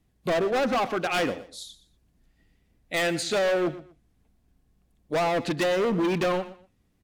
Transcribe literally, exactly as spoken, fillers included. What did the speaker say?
but it was offered to idols. And so, while today we don't